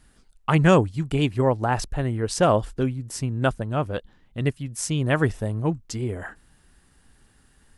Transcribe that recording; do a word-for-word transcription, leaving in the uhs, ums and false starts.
I know you gave your last penny yourself, though you'd seen nothing of it, and if you'd seen everything, oh dear.